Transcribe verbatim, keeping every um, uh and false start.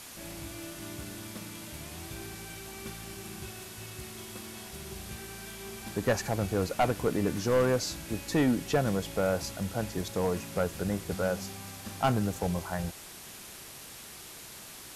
The guest cabin feels adequately luxurious, with two generous berths and plenty of storage both beneath the berths and in the form of hang.